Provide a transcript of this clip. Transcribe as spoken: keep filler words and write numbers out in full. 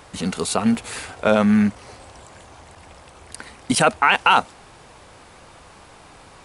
nicht interessant. Ähm, ich habe... Ah!